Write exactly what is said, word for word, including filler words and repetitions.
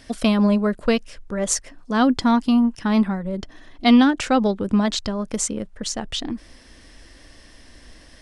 family were quick, brisk, loud-talking, kind-hearted, and not troubled with much delicacy of perception.